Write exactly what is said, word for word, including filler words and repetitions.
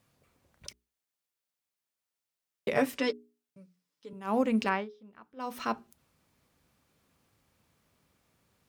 Je öfter ich genau den gleichen Ablauf habe,